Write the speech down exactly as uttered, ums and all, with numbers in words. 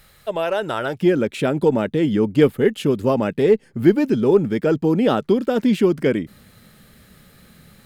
અમારા નાણાકીય લક્ષ્યાંકો માટે યોગ્ય ફિટ શોધવા માટે વિવિધ લોન વિકલ્પોની આતુરતાથી શોધ કરી.